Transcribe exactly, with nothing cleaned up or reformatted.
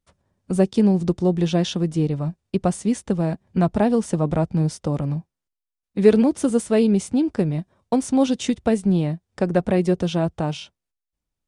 закинул в дупло ближайшего дерева и, посвистывая, направился в обратную сторону. Вернуться за своими снимками он сможет чуть позднее, когда пройдет ажиотаж.